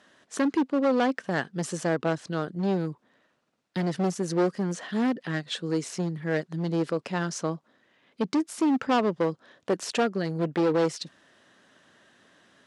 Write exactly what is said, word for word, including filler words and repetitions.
Some people were like that, Missus Arbuthnot knew, and if Missus Wilkins had actually seen her at the medieval castle, it did seem probable that struggling would be a waste of